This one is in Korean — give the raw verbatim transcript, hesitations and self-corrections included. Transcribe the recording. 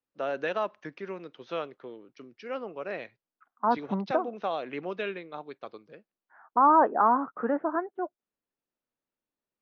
나 내가 듣기로는 도서관 그 좀 줄여 놓은 거래. 아 지금 확장 진짜? 공사 리모델링 하고 있다던데. 아 아 그래서 한쪽